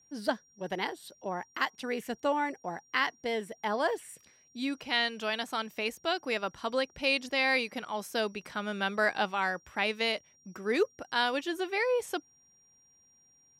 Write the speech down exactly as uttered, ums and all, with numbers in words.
Z with an S, or at Teresa Thorne, or at Biz Ellis. You can join us on Facebook. We have a public page there. You can also become a member of our private group, uh, which is a very supportive